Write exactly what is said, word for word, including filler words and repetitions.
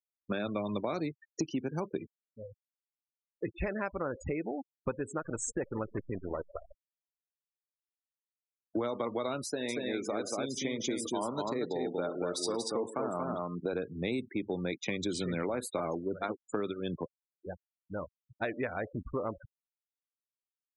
demand on the body to keep it healthy. Right. It can happen on a table, but it's not going to stick unless they change your lifestyle. Well, but what I'm saying, saying is I've seen changes, changes on the on table, table that were so, so profound that it made people make changes in their lifestyle without further input. Yeah, no. I, yeah, I can. I'm